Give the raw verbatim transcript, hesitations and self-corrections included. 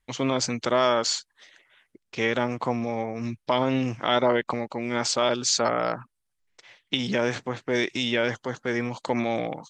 unas entradas que eran como un pan árabe como con una salsa y ya después pe- y ya después pedimos como